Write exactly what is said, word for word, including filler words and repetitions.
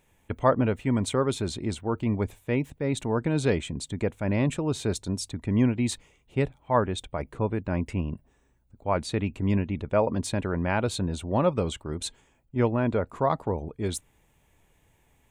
Department of Human Services is working with faith-based organizations to get financial assistance to communities hit hardest by covid nineteen. The Quad City Community Development Center in Madison is one of those groups. Yolanda Crockroll is